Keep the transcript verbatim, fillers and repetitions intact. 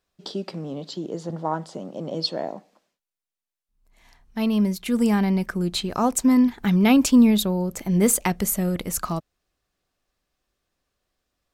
L G B T Q community is advancing in Israel. My name is Juliana Nicolucci Altman. I'm nineteen years old, and this episode is called